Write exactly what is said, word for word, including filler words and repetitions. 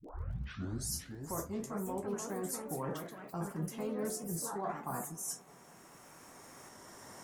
for intermodal transport of containers and swap bodies.